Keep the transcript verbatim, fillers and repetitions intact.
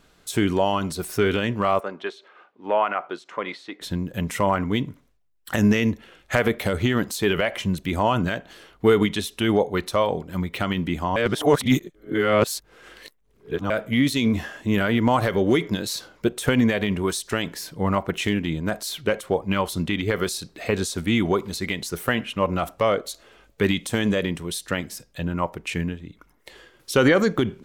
two lines of thirteen rather than just line up as twenty-six and, and try and win. And then have a coherent set of actions behind that where we just do what we're told and we come in behind. Using, you know, you might have a weakness, but turning that into a strength or an opportunity. And that's that's what Nelson did. He have a, had a severe weakness against the French, not enough boats, but he turned that into a strength and an opportunity. So the other good